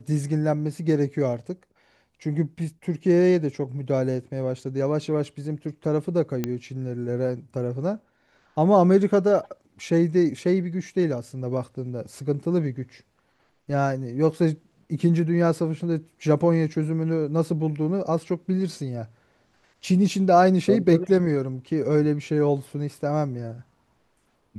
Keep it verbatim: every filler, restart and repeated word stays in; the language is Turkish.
dizginlenmesi gerekiyor artık. Çünkü biz Türkiye'ye de çok müdahale etmeye başladı. Yavaş yavaş bizim Türk tarafı da kayıyor Çinlilere tarafına. Ama Amerika'da şeyde şey bir güç değil aslında baktığında. Sıkıntılı bir güç. Yani yoksa İkinci Dünya Savaşı'nda Japonya çözümünü nasıl bulduğunu az çok bilirsin ya. Çin için de aynı şeyi Tabii tabii. beklemiyorum ki öyle bir şey olsun istemem ya.